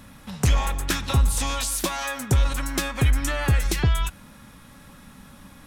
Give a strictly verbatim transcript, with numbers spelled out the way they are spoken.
Как ты танцуешь своим бедрами при мне?